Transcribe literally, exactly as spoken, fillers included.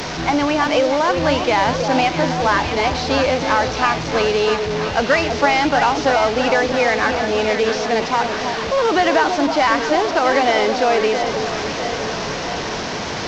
And then we have a lovely guest, Samantha Zlatnik. She is our tax lady, a great friend, but also a leader here in our community. She's going to talk a little bit about some taxes, but we're going to enjoy these